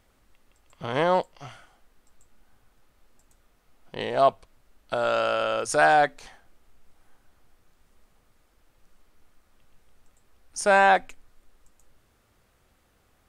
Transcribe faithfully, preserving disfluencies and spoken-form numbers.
Well, yep. Uh, Zach. Zach.